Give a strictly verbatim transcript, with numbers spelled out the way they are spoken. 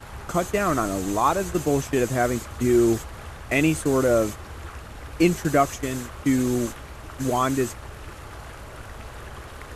cut down on a lot of the bullshit of having to do any sort of introduction to Wanda's